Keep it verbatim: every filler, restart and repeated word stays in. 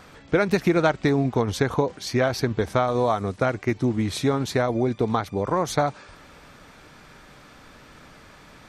Pero antes quiero darte un consejo si has empezado a notar que tu visión se ha vuelto más borrosa,